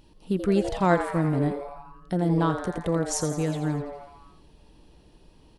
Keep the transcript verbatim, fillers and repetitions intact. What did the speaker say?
He breathed hard for a minute, and then knocked at the door of Silvio's room.